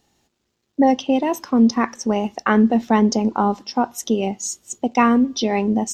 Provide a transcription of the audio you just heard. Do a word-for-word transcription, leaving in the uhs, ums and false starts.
Mercader's contacts with and befriending of Trotskyists began during this time.